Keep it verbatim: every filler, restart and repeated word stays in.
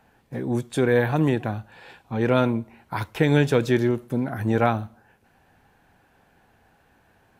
우쭐해합니다. 이런 악행을 저지를 뿐 아니라